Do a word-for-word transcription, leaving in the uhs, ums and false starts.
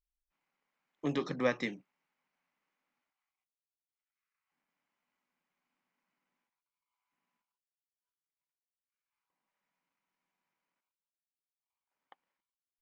untuk kedua tim.